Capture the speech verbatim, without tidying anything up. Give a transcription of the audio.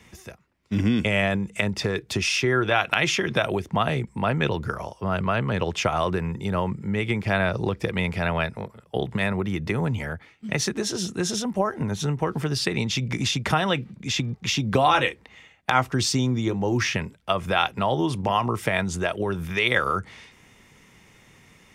with them. Mm-hmm. And and to to share that, and I shared that with my my middle girl, my my middle child, and you know Megan kind of looked at me and kind of went, "Old man, what are you doing here?" And I said, "This is this is important. This is important for the city." And she she kind of like she she got it after seeing the emotion of that and all those Bomber fans that were there.